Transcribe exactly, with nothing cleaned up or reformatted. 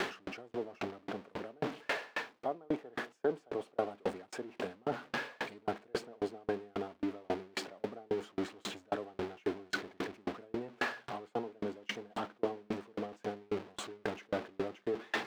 dnešnú časť vo vašom nabitom programe. Pán Melicher, chcem sa rozprávať o viacerých témach. Jednak trestné oznámenia na bývalého ministra obrany v súvislosti s darovaním našej vojenskej techniky v Ukrajine, ale samozrejme začneme aktuálnymi informáciami o slingačke a krývačke,